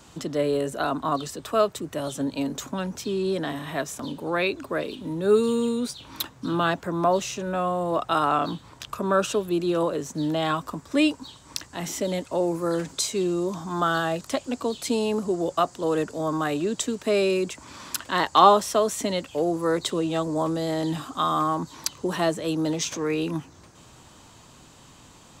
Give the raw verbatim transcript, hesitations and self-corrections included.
Today is um, August the twelfth, two thousand twenty, and I have some great, great news. My promotional um, commercial video is now complete. I sent it over to my technical team who will upload it on my YouTube page. I also sent it over to a young woman um, who has a ministry